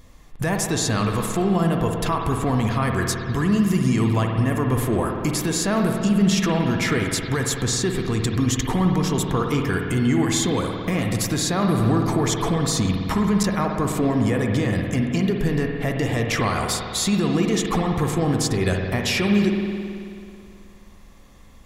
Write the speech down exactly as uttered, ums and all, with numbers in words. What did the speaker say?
That's the sound of a full lineup of top-performing hybrids bringing the yield like never before. It's the sound of even stronger traits bred specifically to boost corn bushels per acre in your soil. And it's the sound of workhorse corn seed proven to outperform yet again in independent head-to-head trials. See the latest corn performance data at Show Me the...